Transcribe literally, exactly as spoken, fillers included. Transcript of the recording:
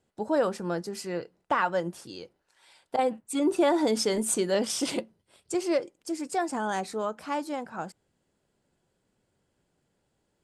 不会有什么就是大问题。但今天很神奇的是，就是就是正常来说，开卷考试